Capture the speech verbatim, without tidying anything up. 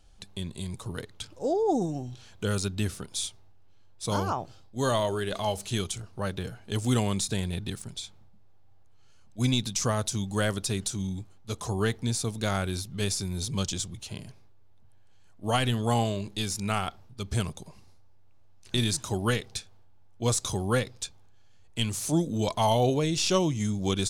and incorrect. Ooh. There's a difference. So wow. we're already off kilter right there if we don't understand that difference. We need to try to gravitate to the correctness of God as best and as much as we can. Right and wrong is not the pinnacle. It is correct. What's correct? And fruit will always show you what is